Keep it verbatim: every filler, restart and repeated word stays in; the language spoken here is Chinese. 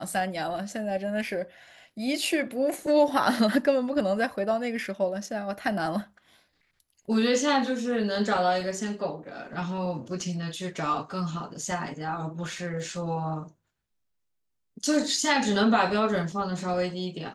三年了，现在真的是一去不复返了，根本不可能再回到那个时候了。现在我太难了。我觉得现在就是能找到一个先苟着，然后不停的去找更好的下一家，而不是说，就是现在只能把标准放的稍微低一点，